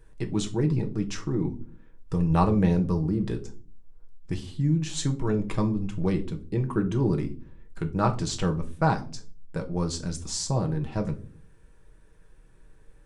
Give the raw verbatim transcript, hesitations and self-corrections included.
It was radiantly true, though not a man believed it. The huge superincumbent weight of incredulity could not disturb a fact that was as the sun in heaven.